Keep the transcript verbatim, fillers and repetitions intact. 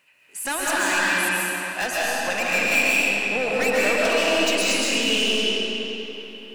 Sometimes us women will relocate just to be